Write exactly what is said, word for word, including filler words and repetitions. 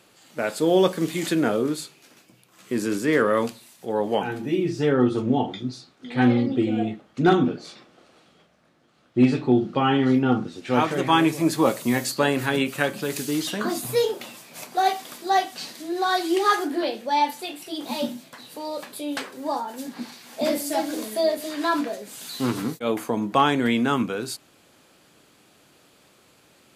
That's all a computer knows is a zero or a one. And these zeros and ones can be numbers. These are called binary numbers. So how do the binary things work? Can you explain how you calculated these things? I think, like, like, like you have a grid where you have sixteen, eight, four, two, one is for, for, for the numbers. Mm-hmm. Go from binary numbers